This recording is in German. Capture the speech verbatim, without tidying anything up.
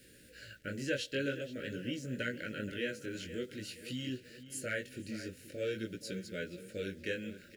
An dieser Stelle nochmal ein Riesendank an Andreas, der sich wirklich viel Zeit für diese Folge bzw. Folgen